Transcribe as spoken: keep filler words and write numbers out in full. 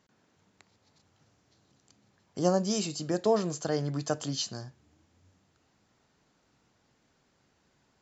я надеюсь у тебя тоже настроение будет отличное